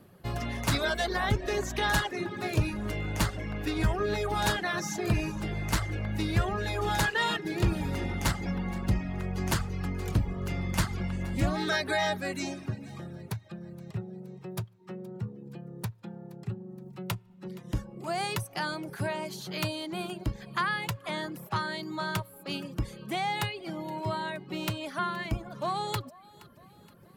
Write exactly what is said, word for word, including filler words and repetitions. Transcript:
You are the light that's guiding me, the only one I see, the only one I need. You're my gravity. Waves come crashing in, I can't find my feet. There you are behind. Hold